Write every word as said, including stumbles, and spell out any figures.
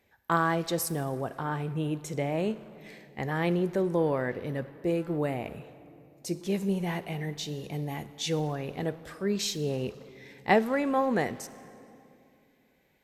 I just know what I need today, and I need the Lord in a big way to give me that energy and that joy and appreciate every moment